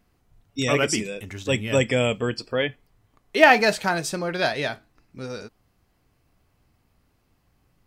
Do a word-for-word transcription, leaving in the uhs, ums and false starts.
Yeah, oh, I that'd can see be that. Interesting. Like yeah. like uh, Birds of Prey. Yeah, I guess kind of similar to that. Yeah. With a...